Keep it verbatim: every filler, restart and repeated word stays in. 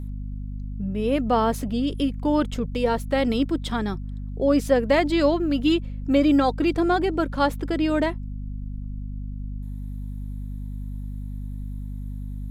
में बास गी इक होर छुट्टी आस्तै नेईं पुच्छा नां। होई सकदा ऐ जे ओह् मिगी मेरी नौकरी थमां गै बर्खास्त करी ओड़ै।